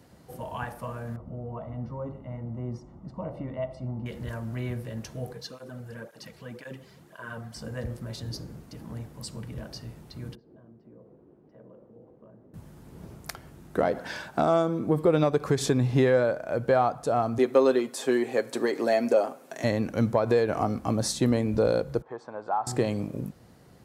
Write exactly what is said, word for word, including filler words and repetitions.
for iPhone or Android, and there's there's quite a few apps you can get now. Rev and Talk are two of them that are particularly good. Um, so that information is definitely possible to get out to to your um, to your tablet or phone. Great. Um, we've got another question here about um, the ability to have direct Lambda, and, and by that I'm I'm assuming the the person is asking